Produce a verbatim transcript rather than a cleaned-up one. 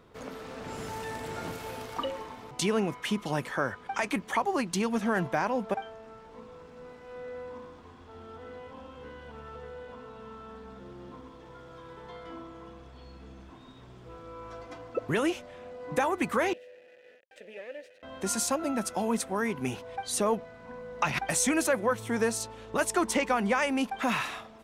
Dealing with people like her. I could probably deal with her in battle, but... Really? That would be great! To be honest, this is something that's always worried me. So, I, as soon as I've worked through this, let's go take on Yae Miko.